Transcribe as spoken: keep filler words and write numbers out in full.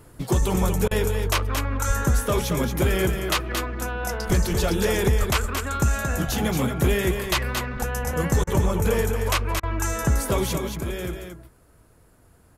Încotro mă drept, stau și mă drept pentru ce alerg, cu cine mă trec. Încotro mă drept, stau și mă drept.